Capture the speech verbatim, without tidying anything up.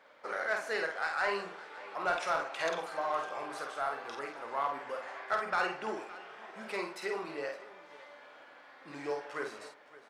Like I said, like, I, I ain't, I'm not trying to camouflage the homosexuality, the rape, and the robbery, but everybody do it. You can't tell me that New York prisons